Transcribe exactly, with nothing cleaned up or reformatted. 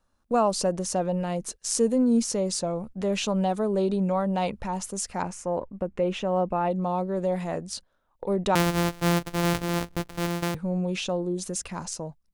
Well, said the seven knights, sithen ye say so, there shall never lady nor knight pass this castle, but they shall abide maugre their heads, or die whom we shall lose this castle.